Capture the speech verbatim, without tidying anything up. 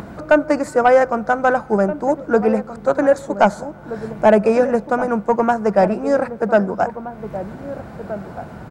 Es importante que se vaya contando a la juventud lo que les costó tener su caso, para que ellos les tomen un poco más de cariño y respeto al lugar.